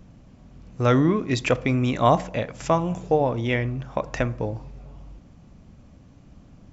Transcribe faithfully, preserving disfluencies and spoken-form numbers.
Larue IS dropping Me off At Fang Huo Yuan Temple